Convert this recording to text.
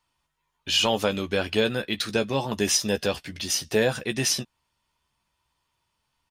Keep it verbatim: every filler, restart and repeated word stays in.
Jean van Obergen est tout d'abord un dessinateur publicitaire et dessinateur.